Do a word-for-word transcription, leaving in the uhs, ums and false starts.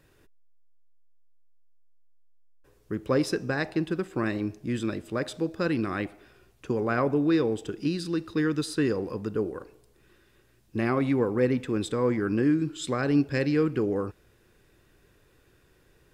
Replace it back into the frame using a flexible putty knife to allow the wheels to easily clear the sill of the door. Now you are ready to install your new sliding patio door.